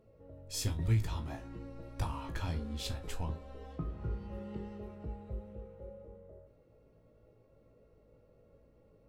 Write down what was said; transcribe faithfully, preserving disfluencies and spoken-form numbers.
想为他们打开一扇窗。